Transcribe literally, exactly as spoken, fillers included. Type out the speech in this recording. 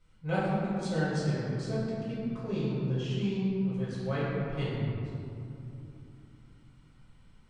Nothing concerns him except to keep clean the sheen of his white pinions.